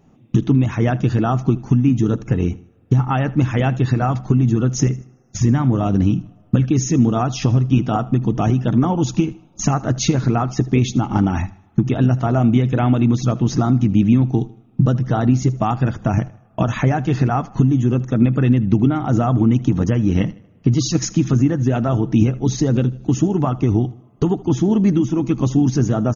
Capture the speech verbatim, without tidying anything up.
जो तुम में हया के खिलाफ कोई खुली जुरत करे। यहाँ आयत में हया के खिलाफ खुली जुरत से जिना मुराद नहीं, बल्कि इससे मुराद शौहर की इताअत में कोताही करना और उसके साथ अच्छे अखलाक से पेश न आना है, क्योंकि अल्लाह ताला अंबिया किराम अलैहिस्सलाम की बीवियों को बदकारी से पाक रखता है। और हया के खिलाफ खुली जुरत करने पर इन्हें दुगना अजाब होने की वजह यह है कि जिस शख्स की फजीलत ज्यादा होती है उससे अगर कसूर वाक़े हो तो वो कसूर भी दूसरों के कसूर से ज्यादा